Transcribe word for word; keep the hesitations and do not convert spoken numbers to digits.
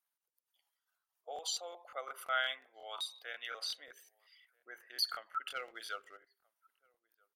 Also qualifying was Daniel Smith with his Computer Wizardry.